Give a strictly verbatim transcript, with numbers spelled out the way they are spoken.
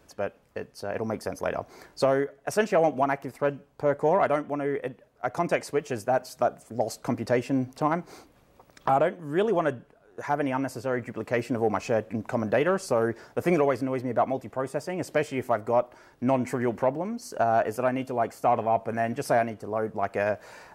but it's, uh, it'll make sense later. So essentially I want one active thread per core. I don't want to, it, a context switch is that's, that's lost computation time. I don't really want to have any unnecessary duplication of all my shared and common data. So the thing that always annoys me about multiprocessing, especially if I've got non-trivial problems, uh, is that I need to like start it up and then just say I need to load like a,